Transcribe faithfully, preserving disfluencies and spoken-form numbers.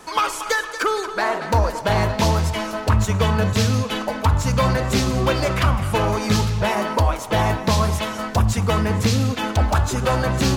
Must get cool. Bad boys, bad boys, what you gonna do? Or what you gonna do when they come for you? Bad boys, bad boys, what you gonna do? Or what you gonna do?